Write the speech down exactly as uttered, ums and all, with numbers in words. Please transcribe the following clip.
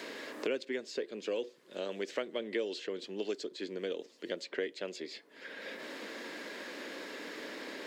The Reds began to take control, um, with Frank Van Gils showing some lovely touches in the middle, began to create chances.